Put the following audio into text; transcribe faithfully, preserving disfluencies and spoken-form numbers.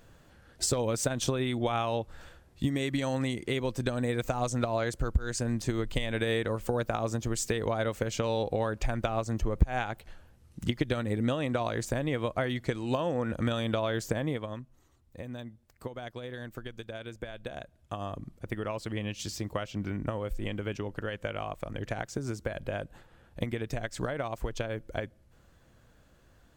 So essentially, while you may be only able to donate one thousand dollars per person to a candidate, or four thousand dollars to a statewide official, or ten thousand dollars to a PAC, you could donate a million dollars to any of them, or you could loan a million dollars to any of them, and then go back later and forget the debt as bad debt. Um, I think it would also be an interesting question to know if the individual could write that off on their taxes as bad debt and get a tax write-off, which I, I